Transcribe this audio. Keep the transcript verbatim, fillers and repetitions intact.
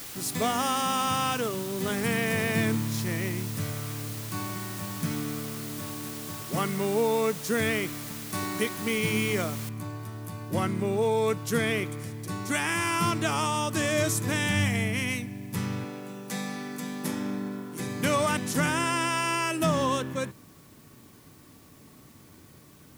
this bottle and chain. One more drink to pick me up. One more drink to drown all this pain. You know I try, Lord, but